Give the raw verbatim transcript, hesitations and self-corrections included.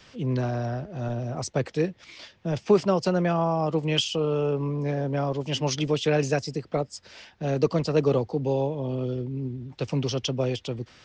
inne aspekty. Wpływ na ocenę miała również, miała również możliwość realizacji tych prac do końca tego roku, bo te fundusze trzeba jeszcze wykorzystać.